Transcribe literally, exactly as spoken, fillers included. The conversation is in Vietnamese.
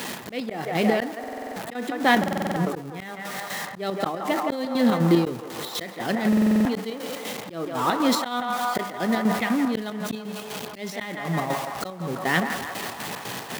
Bây giờ hãy đến, cho chúng ta cùng nhau. Dầu tội các ngươi như hồng điều sẽ trở nên như tuyết, dầu đỏ như son sẽ trở nên trắng như lông chim. Ê-sai đoạn một câu mười tám.